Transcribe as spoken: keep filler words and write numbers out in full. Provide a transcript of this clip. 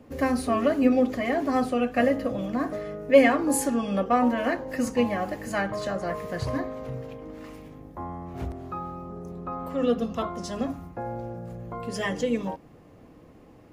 Daha sonra yumurtaya, daha sonra galeta ununa veya mısır ununa bandırarak kızgın yağda kızartacağız arkadaşlar. Kuruladım patlıcanı. Güzelce yumurta.